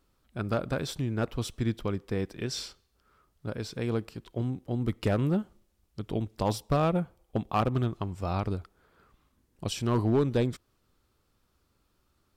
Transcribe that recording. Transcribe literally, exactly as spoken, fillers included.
En dat, dat is nu net wat spiritualiteit is. Dat is eigenlijk het on, onbekende, het ontastbare, omarmen en aanvaarden. Als je nou gewoon denkt,